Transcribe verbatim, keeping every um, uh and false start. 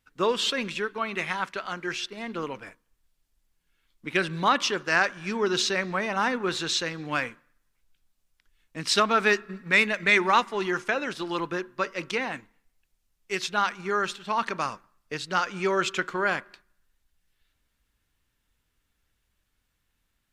Those things you're going to have to understand a little bit. Because much of that, you were the same way, and I was the same way. And some of it may, not, may ruffle your feathers a little bit, but again, it's not yours to talk about. It's not yours to correct.